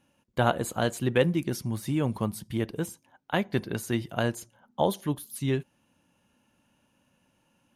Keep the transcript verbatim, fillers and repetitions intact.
Da es als lebendiges Museum konzipiert ist, eignet es sich als Ausflugsziel.